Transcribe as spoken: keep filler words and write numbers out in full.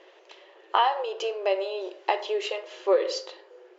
I'm meeting Benny at tuition first.